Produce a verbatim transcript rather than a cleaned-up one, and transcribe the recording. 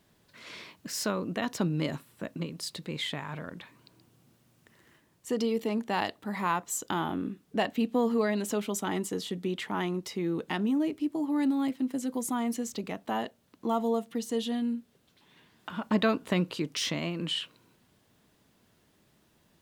So that's a myth that needs to be shattered. So do you think that perhaps um, that people who are in the social sciences should be trying to emulate people who are in the life and physical sciences to get that level of precision? I don't think you change.